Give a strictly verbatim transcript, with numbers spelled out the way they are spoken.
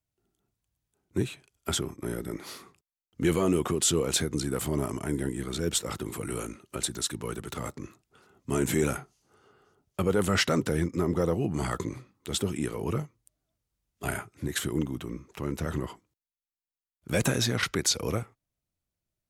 Nicht? Achso, naja, dann. Mir war nur kurz so, als hätten Sie da vorne am Eingang Ihre Selbstachtung verloren, als Sie das Gebäude betraten. Mein Fehler. Aber der Verstand da hinten am Garderobenhaken, das ist doch Ihre, oder? Naja, nix für ungut und tollen Tag noch. Wetter ist ja spitze, oder?